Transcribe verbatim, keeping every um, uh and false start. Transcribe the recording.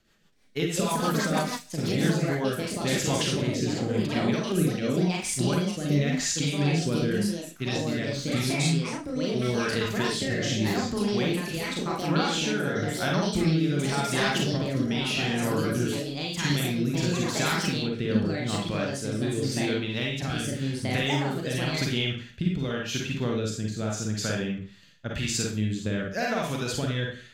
It software stuff, some gears and board, the Xbox showcase is going to. We don't really know what the next game is, whether it is the next game or if it's actually wait. We're not sure. I don't believe that we have the actual confirmation or there's too many leaks as to exactly what they are working on, but uh, we will see. I mean, anytime they announce a game, people are interested, people are listening, so that's an exciting a piece of news there. And off with this one here.